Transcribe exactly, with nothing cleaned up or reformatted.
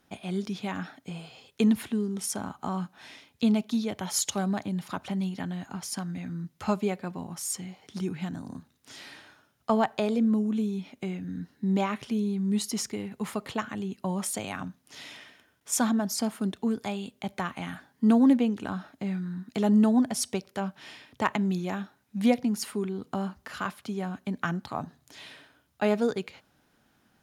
af alle de her øh, indflydelser og energier, der strømmer ind fra planeterne, og som øh, påvirker vores øh, liv hernede. Over alle mulige øh, mærkelige, mystiske, uforklarlige årsager, så har man så fundet ud af, at der er nogle vinkler, øh, eller nogle aspekter, der er mere virkningsfulde og kraftigere end andre. Og jeg ved ikke,